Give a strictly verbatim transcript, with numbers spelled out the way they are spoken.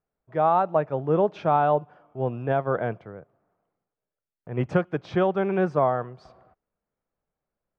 God, like a little child, will never enter it. And he took the children in his arms